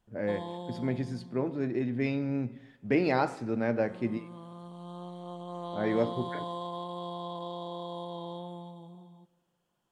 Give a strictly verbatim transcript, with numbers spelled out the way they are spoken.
É, principalmente esses prontos, ele, ele vem bem ácido, né? Daquele. Aí o açúcar.